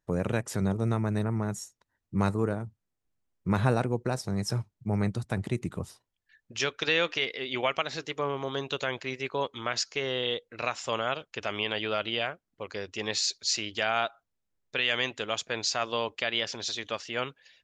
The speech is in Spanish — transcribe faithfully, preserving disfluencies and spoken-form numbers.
poder reaccionar de una manera más madura, más a largo plazo en esos momentos tan críticos. Yo creo que eh, igual para ese tipo de momento tan crítico, más que razonar, que también ayudaría, porque tienes, si ya previamente lo has pensado qué harías en esa situación,